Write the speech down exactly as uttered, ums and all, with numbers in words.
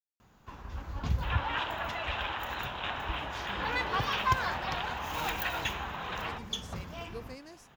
Famous?